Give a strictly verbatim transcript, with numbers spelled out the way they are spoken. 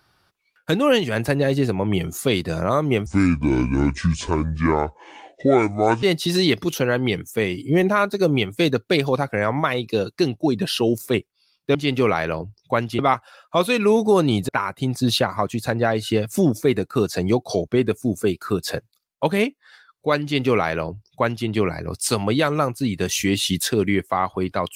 很多人喜欢参加一些什么免费的，然后免费的然后去参加，后来发现其实也不全然免费，因为它这个免费的背后，它可能要卖一个更贵的收费。关键就来了，关键吧。好，所以如果你打听之下，好去参加一些付费的课程，有口碑的付费课程 ，OK， 关键就来了，关键就来了，怎么样让自己的学习策略发挥到